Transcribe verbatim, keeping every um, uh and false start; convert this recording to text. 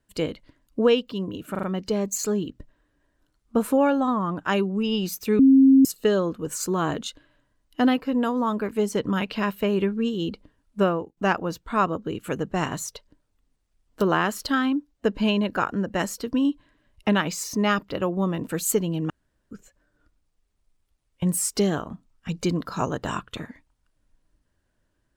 lifted, waking me from a dead sleep. Before long, I wheezed through filled with sludge, and I could no longer visit my cafe to read, though that was probably for the best. The last time, the pain had gotten the best of me, and I snapped at a woman for sitting in my booth. And still, I didn't call a doctor.